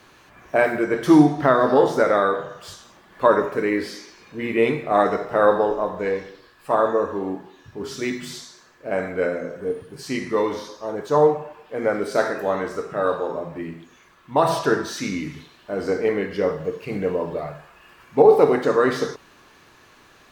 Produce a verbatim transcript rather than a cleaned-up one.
And the two parables that are part of today's reading are the parable of the farmer who, who sleeps and uh, the, the seed grows on its own. And then the second one is the parable of the mustard seed as an image of the kingdom of God. Both of which are very